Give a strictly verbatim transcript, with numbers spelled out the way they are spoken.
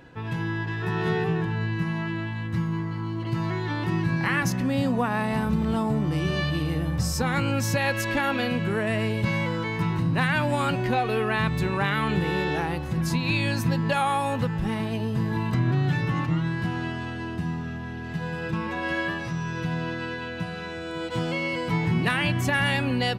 Ask me why I'm lonely here. Sunsets coming gray, and I want color wrapped around me like the tears that dull the pain. Nighttime never